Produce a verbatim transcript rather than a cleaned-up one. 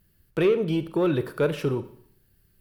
प्रेम गीत को लिखकर शुरू